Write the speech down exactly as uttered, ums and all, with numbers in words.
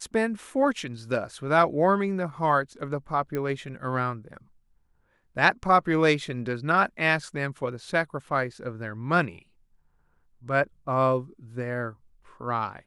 spend fortunes thus without warming the hearts of the population around them. That population does not ask them for the sacrifice of their money, but of their pride.